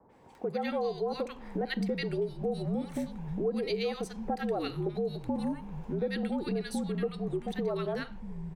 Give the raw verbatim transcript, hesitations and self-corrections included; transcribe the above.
ko janngo goto natti beddu bobu murfu woni e yosa tatuwal mo bobu furru beddu go ina suudi lobbudu tatuwal ngal